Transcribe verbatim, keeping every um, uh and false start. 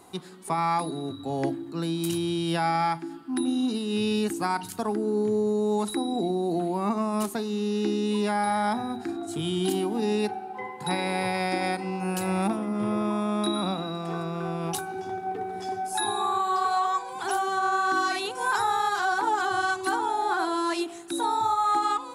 เฝ้ากกเกลียมีศัตรูสู้เสียชีวิตแทนสองเอ๋ยเอ๋ยสอง